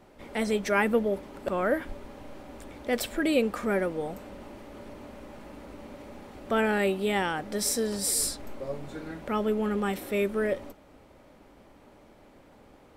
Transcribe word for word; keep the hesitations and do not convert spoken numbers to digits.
as a drivable car. That's pretty incredible. But uh, yeah, this is probably one of my favorite